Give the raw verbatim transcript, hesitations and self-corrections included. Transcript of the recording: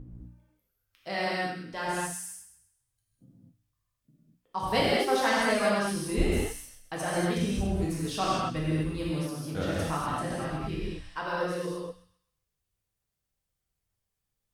ähm, dass, auch wenn du es wahrscheinlich selber nicht so willst, also an den richtigen Punkt willst du es schon, wenn du imponieren musst und die Geschäftspartner et cetera pp. Aber so